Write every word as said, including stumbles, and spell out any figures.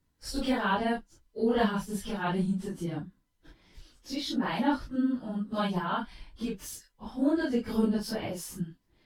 du gerade oder hast es gerade hinter dir? Zwischen Weihnachten und Neujahr gibt es hunderte Gründe zu essen.